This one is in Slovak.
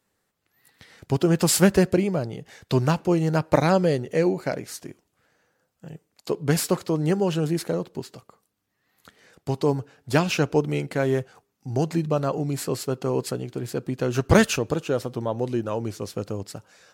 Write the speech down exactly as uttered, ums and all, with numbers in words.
Potom je to sväté príjmanie, to napojenie na prameň, Eucharistiu. To, bez tohto nemôžem získať odpustok. Potom ďalšia podmienka je modlitba na úmysel svätého Otca. Niektorí sa pýtajú, že prečo? Prečo ja sa tu mám modliť na úmysel svätého Otca?